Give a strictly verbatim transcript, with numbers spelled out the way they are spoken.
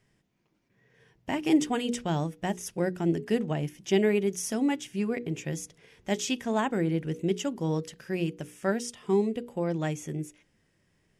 Back in twenty twelve, Beth's work on The Good Wife generated so much viewer interest that she collaborated with Mitchell Gold to create the first home decor license